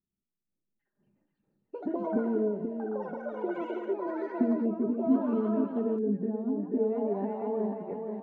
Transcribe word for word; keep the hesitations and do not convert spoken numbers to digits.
Pero siento que es como una, pero en un trabajo sí deberías como decir.